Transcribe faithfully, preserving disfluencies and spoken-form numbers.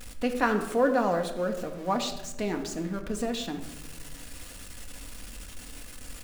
They found four dollars worth of washed stamps in her possession.